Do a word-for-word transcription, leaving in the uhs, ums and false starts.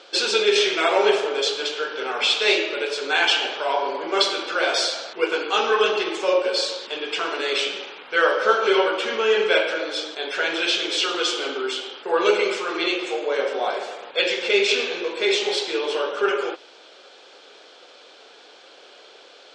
This is an issue not only for this district and our state, but it's a national problem we must address with an unrelenting focus and determination. There are currently over two million veterans and transitioning service members who are looking for a meaningful way of life. Education and vocational skills are critical